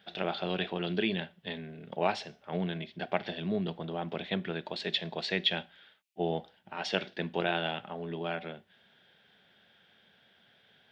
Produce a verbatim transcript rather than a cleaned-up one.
los trabajadores golondrina en, o hacen aún en distintas partes del mundo cuando van, por ejemplo, de cosecha en cosecha o a hacer temporada a un lugar